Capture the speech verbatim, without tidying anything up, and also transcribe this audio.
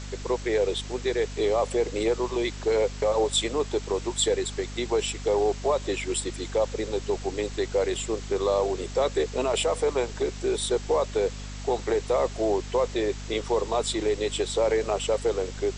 Pe propria răspundere a fermierului că a obținut producția respectivă și că o poate justifica prin documente care sunt la unitate, în așa fel încât să poată completa cu toate informațiile necesare, în așa fel încât